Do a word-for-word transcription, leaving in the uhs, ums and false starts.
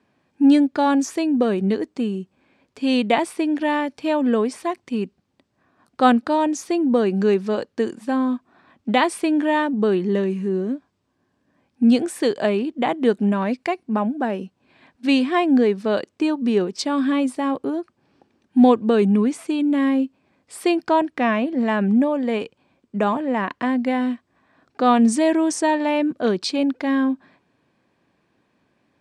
Nhưng con sinh bởi nữ tỳ thì đã sinh ra theo lối xác thịt. Còn con sinh bởi người vợ tự do, đã sinh ra bởi lời hứa. Những sự ấy đã được nói cách bóng bẩy, vì hai người vợ tiêu biểu cho hai giao ước. Một bởi núi Sinai, sinh con cái làm nô lệ, đó là Aga. Còn Jerusalem ở trên cao